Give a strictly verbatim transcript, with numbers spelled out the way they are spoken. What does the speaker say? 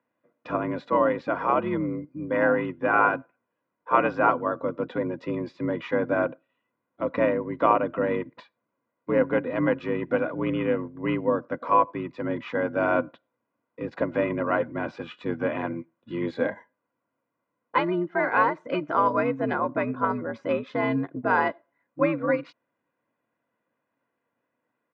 telling a story. So how do you marry that? How does that work with between the teams to make sure that, okay, we got a great, we have good imagery, but we need to rework the copy to make sure that it's conveying the right message to the end user? I mean, for us, it's always an open conversation, but we've reached